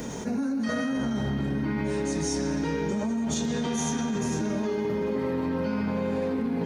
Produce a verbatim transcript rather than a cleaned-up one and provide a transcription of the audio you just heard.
세상이 너무 재밌었어.